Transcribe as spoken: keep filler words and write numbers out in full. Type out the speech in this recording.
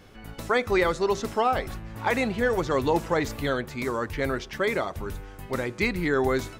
Frankly, I was a little surprised. I didn't hear it was our low price guarantee or our generous trade offers. What I did hear was,